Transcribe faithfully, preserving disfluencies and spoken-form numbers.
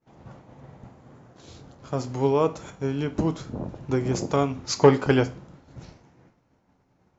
хасбулат лилипут дагестан сколько лет